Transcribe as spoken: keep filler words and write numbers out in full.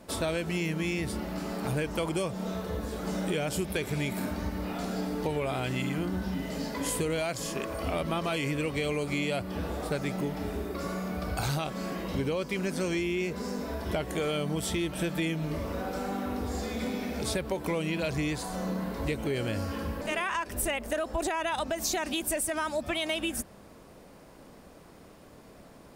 Stavebních míst, ale to, kdo, já jsem technik povoláním, strojař, ale mám i hydrogeologii a statiku. A kdo o tím něco ví, tak musí předtím se poklonit a říct děkujeme. Která akce, kterou pořádá obec Šardice, se vám úplně nejvíc